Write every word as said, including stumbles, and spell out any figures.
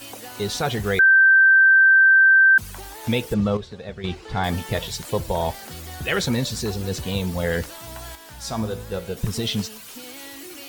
is such a great make the most of every time he catches the football. There were some instances in this game where some of the, the, the positions